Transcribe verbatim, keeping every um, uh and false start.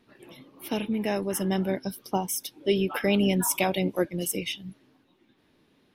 Farmiga was a member of Plast, the Ukrainian scouting organization.